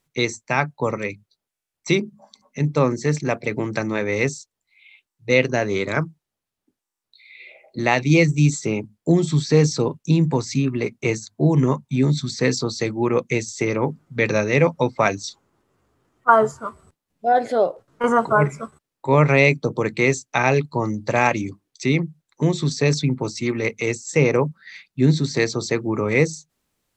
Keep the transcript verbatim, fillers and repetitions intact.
está correcto, ¿sí? Entonces, la pregunta nueve es verdadera. La diez dice, un suceso imposible es uno y un suceso seguro es cero. ¿Verdadero o falso? Falso. Falso. Eso es falso. Correcto, porque es al contrario, ¿sí? Un suceso imposible es cero y un suceso seguro es